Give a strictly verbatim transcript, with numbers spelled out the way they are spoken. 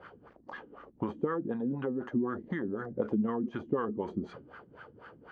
We'll start and end our tour here at the Norwich Historical Society.